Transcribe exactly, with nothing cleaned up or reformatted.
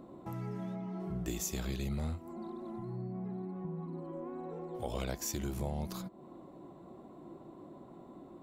Desserrez les mains. Relaxez le ventre.